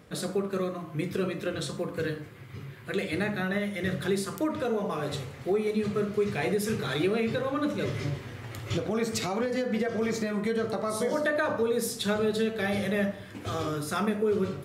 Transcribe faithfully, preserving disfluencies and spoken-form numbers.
Support કરવાનો, મિત્ર મિત્રને સપોર્ટ કરે, એટલે એના કારણે એને ખાલી સપોર્ટ કરવામાં આવે છે, કોઈ એની ઉપર કોઈ કાયદેસર કાર્યવાહી કરવામાં નથી આવતી. એટલે પોલીસ છાવરે છે બીજા પોલીસને એમ કહો છો તપાસ સો ટકા પોલીસ છાવરે છે, કાંઈ એને સામે કોઈ